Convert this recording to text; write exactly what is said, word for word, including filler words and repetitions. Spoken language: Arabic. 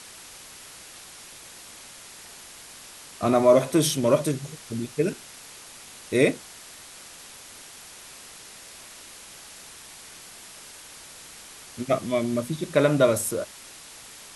انا ما رحتش ما رحتش قبل كده. ايه؟ لا، ما ما فيش الكلام ده بس.